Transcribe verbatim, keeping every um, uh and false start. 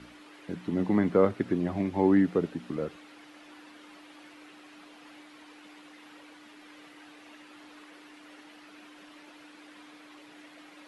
Eh, tú me comentabas que tenías un hobby particular.